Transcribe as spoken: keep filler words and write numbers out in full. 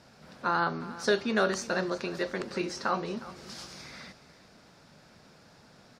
Um, so if you notice that I'm looking different, please tell me.